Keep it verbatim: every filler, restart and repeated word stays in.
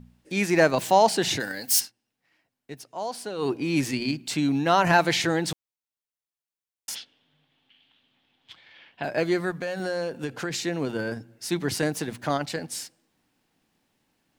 easy to have a false assurance. It's also easy to not have assurance. Have you ever been the, the Christian with a super sensitive conscience?